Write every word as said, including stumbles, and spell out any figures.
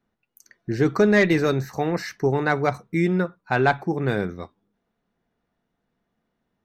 Je connais les zones franches pour en avoir une à La Courneuve.